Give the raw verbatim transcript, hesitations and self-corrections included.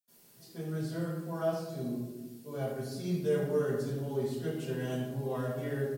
It's been reserved for us to, who have received their words in Holy Scripture and who are here